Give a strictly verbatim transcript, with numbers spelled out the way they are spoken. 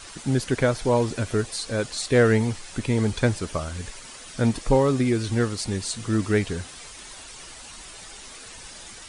Mister Caswell's efforts at staring became intensified, and poor Leah's nervousness grew greater.